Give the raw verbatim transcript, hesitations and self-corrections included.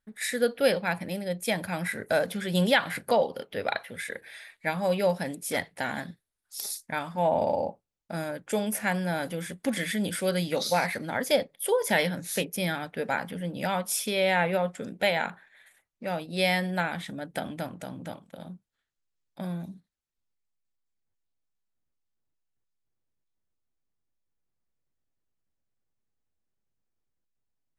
吃的对的话，肯定那个健康是呃，就是营养是够的，对吧？就是然后又很简单，然后呃，中餐呢，就是不只是你说的油啊什么的，而且做起来也很费劲啊，对吧？就是你要切呀、又要准备啊，又要腌呐、什么等等等等的，嗯。